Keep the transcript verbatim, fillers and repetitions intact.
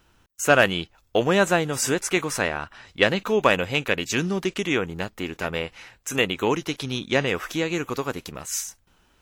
さらに、母屋材の据え付け誤差や屋根勾配の変化に順応できるようになっているため、常に合理的に屋根を吹き上げることができます。